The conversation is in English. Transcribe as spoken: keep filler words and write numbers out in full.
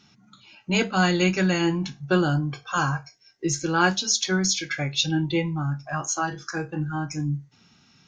Nearby Legoland Billund Park is the largest tourist attraction in Denmark outside of Copenhagen.